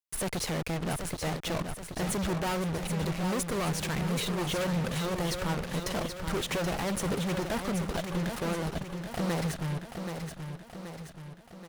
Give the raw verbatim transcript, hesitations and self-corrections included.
secretary gave it up for a bad job, and simply bargained with him that if he missed the last train, he should rejoin him at Halliday's private hotel, to which Trevor answered that he would be back on the platform before eleven, and made his way.